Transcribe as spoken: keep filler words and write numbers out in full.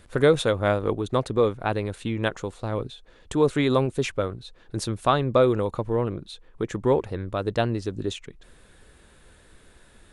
Fragoso, however, was not above adding a few natural flowers, two or three long fish bones, and some fine bone or copper ornaments, which were brought him by the dandies of the district.